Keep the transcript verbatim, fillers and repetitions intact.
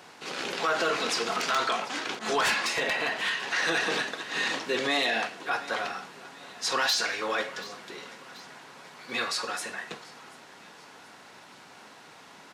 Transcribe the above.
こうやって歩くんですよ。なんかこうやってで目あったらそらしたら弱いって思って目をそらせない。